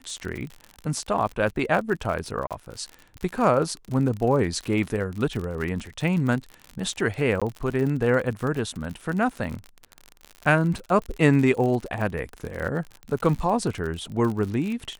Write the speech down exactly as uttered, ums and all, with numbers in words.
street and stopped at the advertiser office, because when the boys gave their literary entertainment, Mister Hale put in their advertisement for nothing. And up in the old attic there, the compositors were relieved